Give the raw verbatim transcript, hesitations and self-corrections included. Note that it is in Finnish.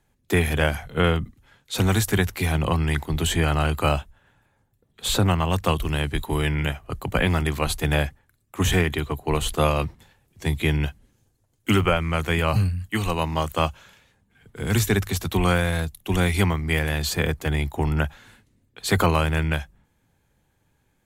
tehdä. Sana ristiretkihän on niin kuin tosiaan aika sanana latautuneempi kuin vaikkapa englannin vastine crusade, joka kuulostaa jotenkin ylpeämmältä ja mm. juhlavammalta. Ristiretkestä tulee, tulee hieman mieleen se, että niin kuin sekalainen